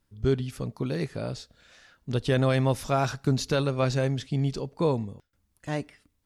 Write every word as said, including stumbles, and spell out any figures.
buddy van collega's. Omdat jij nou eenmaal vragen kunt stellen waar zij misschien niet op komen. Kijk,